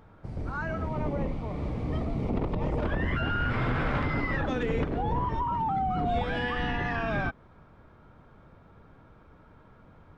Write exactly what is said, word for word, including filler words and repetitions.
I don't know what I'm ready for. Yeah, buddy. Yeah.